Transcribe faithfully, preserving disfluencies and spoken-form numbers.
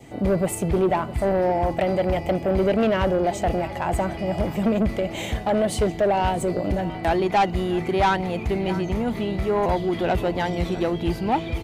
Due possibilità, o prendermi a tempo indeterminato o lasciarmi a casa, e ovviamente hanno scelto la seconda. All'età di tre anni e tre mesi di mio figlio ho avuto la sua diagnosi di autismo.